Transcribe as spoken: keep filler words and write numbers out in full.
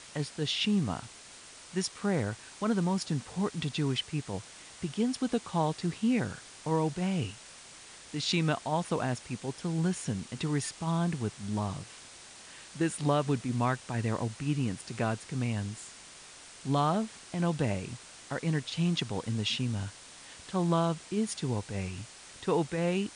as the Shema. This prayer, one of the most important to Jewish people, begins with a call to hear or obey. The Shema also asks people to listen and to respond with love. This love would be marked by their obedience to God's commands. Love and obey are interchangeable in the Shema. To love is to obey. To obey